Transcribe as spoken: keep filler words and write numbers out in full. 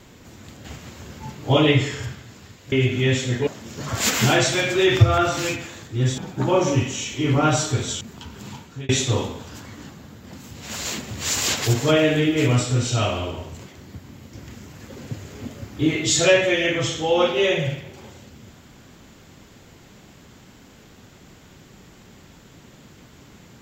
onih jest najsvetliji praznik jest Božić i Vaskrs Hristov, u kojem i mi vaskrsavamo. I sretenje Gospodnje